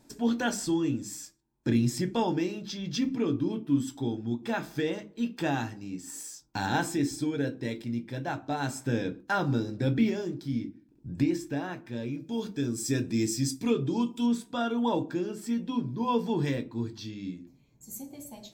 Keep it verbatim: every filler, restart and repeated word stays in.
exportações, principalmente de produtos como café e carnes. A assessora técnica da pasta, Amanda Bianchi, destaca a importância desses produtos para o alcance do novo recorde. sessenta e sete